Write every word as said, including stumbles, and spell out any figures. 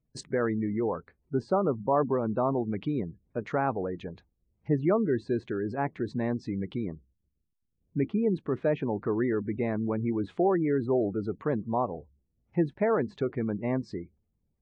Westbury, New York, the son of Barbara and Donald McKeon, a travel agent. His younger sister is actress Nancy McKeon. McKeon's professional career began when he was four years old as a print model. His parents took him and Nancy